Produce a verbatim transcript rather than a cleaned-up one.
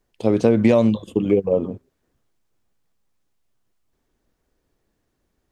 Tabii tabii bir anda fırlıyorlardı.